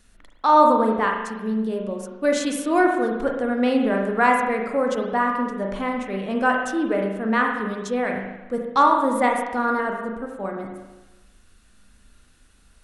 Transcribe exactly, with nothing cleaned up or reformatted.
all the way back to Green Gables, where she sorrowfully put the remainder of the raspberry cordial back into the pantry and got tea ready for Matthew and Jerry, with all the zest gone out of the performance.